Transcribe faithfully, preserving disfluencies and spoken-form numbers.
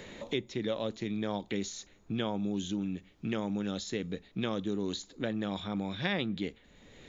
اطلاعات ناقص، ناموزون، نامناسب، نادرست و ناهماهنگ